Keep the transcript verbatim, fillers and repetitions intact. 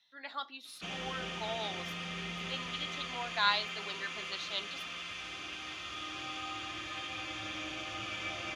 to help you score goals. They need to take more guys the winger position. Just